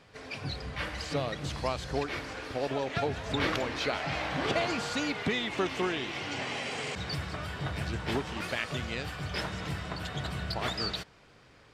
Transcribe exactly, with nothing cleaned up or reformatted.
Suns cross court. Caldwell Pope three-point shot. K C P for three. Rookie backing in. Wagner